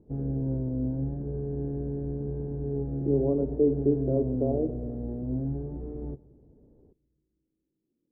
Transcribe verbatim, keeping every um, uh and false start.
You want to take this outside?